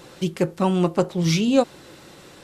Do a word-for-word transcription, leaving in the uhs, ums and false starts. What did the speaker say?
Indica para uma patologia.